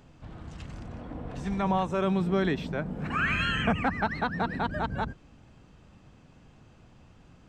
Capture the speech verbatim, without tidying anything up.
Bizim de manzaramız böyle işte.